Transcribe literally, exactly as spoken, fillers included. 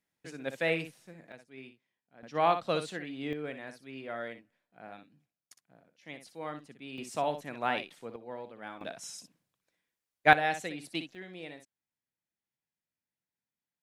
in the faith, as we uh, draw closer to you, and as we are in, um, uh, transformed to be salt and light for the world around us. God, I ask that you speak through me and